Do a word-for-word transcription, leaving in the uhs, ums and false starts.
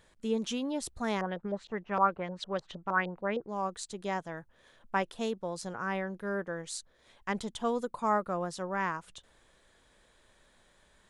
The ingenious plan of Mister Joggins was to bind great logs together by cables and iron girders, and to tow the cargo as a raft.